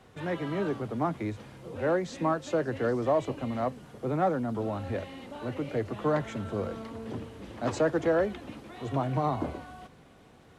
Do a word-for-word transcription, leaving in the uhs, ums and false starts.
Making music with the Monkees, very smart secretary was also coming up with another number one hit, Liquid Paper Correction Fluid. That secretary was my mom.